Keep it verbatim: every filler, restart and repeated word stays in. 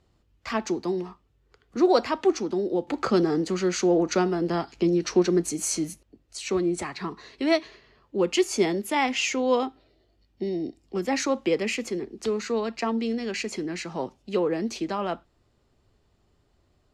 他主动了。如果他不主动，我不可能就是说我专门的给你出这么几期说你假唱，因为我之前在说嗯，我在说别的事情的，就是说张斌那个事情的时候，有人提到了